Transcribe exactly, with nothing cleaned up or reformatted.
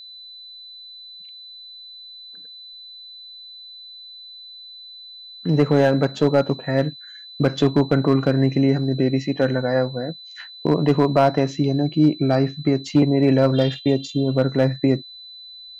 देखो यार, बच्चों का तो खैर, बच्चों को कंट्रोल करने के लिए हमने बेबी सीटर लगाया हुआ है। तो देखो बात ऐसी है ना कि लाइफ भी अच्छी है मेरी, लव लाइफ भी अच्छी है, वर्क लाइफ भी